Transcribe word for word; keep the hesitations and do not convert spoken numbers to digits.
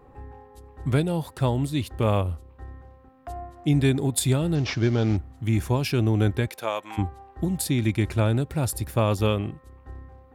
wenn auch kaum sichtbar. In den Ozeanen schwimmen, wie Forscher nun entdeckt haben, unzählige kleine Plastikfasern.